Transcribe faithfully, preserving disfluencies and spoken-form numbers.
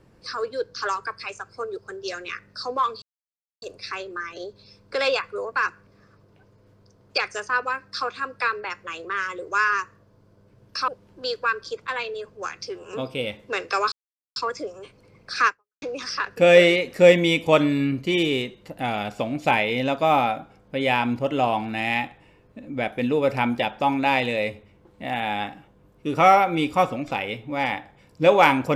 เขาหยุดทะเลาะกับใครสักคนอยู่คนเดียวเนี่ยเขามองเห็นใครไหมก็เลยอยากรู้ว่าแบบอยากจะทราบว่าเขาทำกรรมแบบไหนมาหรือว่าเขามีความคิดอะไรในหัวถึง okay. เหมือนกับว่าเขาถึงขาดเนี่ยค่ะเคยเคยมีคนที่สงสัยแล้วก็พยายามทดลองนะแบบเป็นรูปธรรมจับต้องได้เลยคือเขามีข้อสงสัยว่าระหว่างคน